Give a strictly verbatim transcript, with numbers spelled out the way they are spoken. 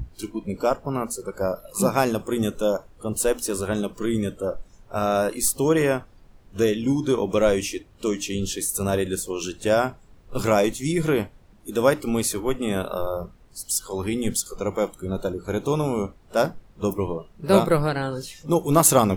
трикутник Карпмана. Це така загально прийнята концепція, загально прийнята е, історія, де люди, обираючи той чи інший сценарій для свого життя, грають в ігри. І давайте ми сьогодні е, з психологинею, психотерапевткою Наталією Харитоновою, та? Доброго. Доброго да? раночку. Ну, у нас ранок.